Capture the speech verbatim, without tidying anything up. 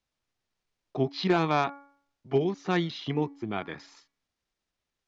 こちらは防災下妻です。